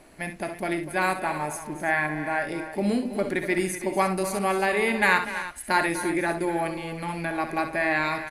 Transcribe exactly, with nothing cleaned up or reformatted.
attualizzata ma stupenda, e comunque preferisco quando sono all'arena stare sui gradoni, non nella platea.